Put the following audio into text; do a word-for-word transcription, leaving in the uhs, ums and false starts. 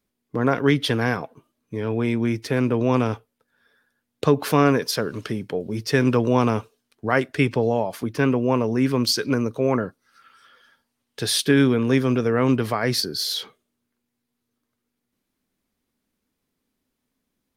we're not reaching out. You know, we, we tend to want to poke fun at certain people. We tend to want to write people off. We tend to want to leave them sitting in the corner to stew and leave them to their own devices.